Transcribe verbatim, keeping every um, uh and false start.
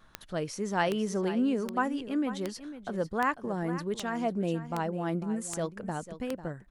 places I easily knew by the images of the black lines which I had made by winding the silk about the paper.